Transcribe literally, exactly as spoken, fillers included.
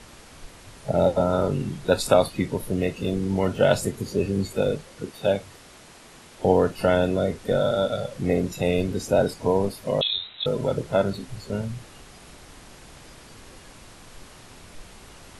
um, that stops people from making more drastic decisions that protect or try and like uh, maintain the status quo as far as the weather patterns are concerned.